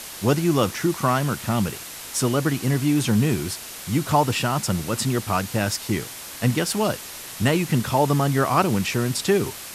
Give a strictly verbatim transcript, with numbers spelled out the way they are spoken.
Whether you love true crime or comedy, celebrity interviews or news, you call the shots on what's in your podcast queue. And guess what? Now you can call them on your auto insurance too